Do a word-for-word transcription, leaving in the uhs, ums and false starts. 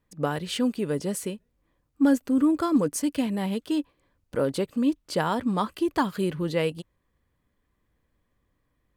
بارشوں کی وجہ سے مزدوروں کا مجھ سے کہنا ہے کہ پراجیکٹ میں چار ماہ کی تاخیر ہو جائے گی۔